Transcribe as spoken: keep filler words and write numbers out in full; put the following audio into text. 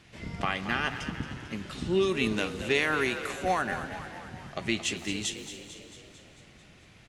By not including the very corner of each of these